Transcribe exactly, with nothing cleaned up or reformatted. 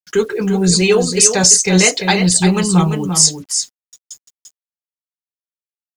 Stück im Museum ist das Skelett eines jungen Mammuts.